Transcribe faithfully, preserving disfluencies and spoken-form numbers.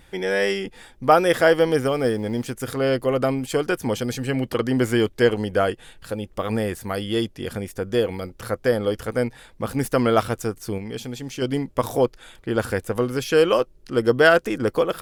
ענייני בני חי ומזון, עניינים שצריך לכל אדם שואל את עצמו, יש אנשים שמוטרדים בזה יותר מדי, איך אני אתפרנס, מה יהיה איתי, איך אני אסתדר, מה אתחתן, לא אתחתן, מכניס אותם ללחץ עצום. יש אנשים שיודעים פחות להילחץ, אבל זה שאלות לגבי העתיד, לכל אחד.